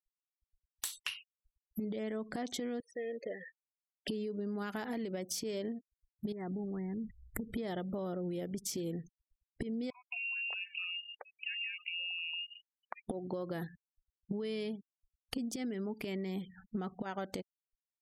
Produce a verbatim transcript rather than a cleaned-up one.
Ndero Cultural Center kiyubo i mwaka alip acel mia abongwen ki pyeraboro wiye abicel pi ogoga, wer ki jami mukene ma kwako